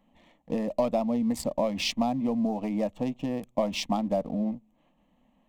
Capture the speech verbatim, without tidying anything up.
آدمایی مثل آیشمن یا موقعیتایی که آیشمن در اون